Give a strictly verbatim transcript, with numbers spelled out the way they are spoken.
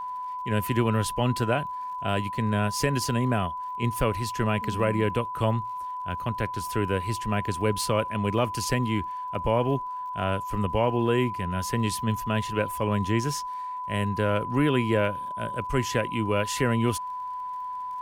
you know, if you do want to respond to that, uh, you can uh, send us an email, info at history makers radio dot com. Uh, contact us through the History Makers website, and we'd love to send you a Bible uh, from the Bible League and uh, send you some information about following Jesus, and uh, really uh, appreciate you uh, sharing your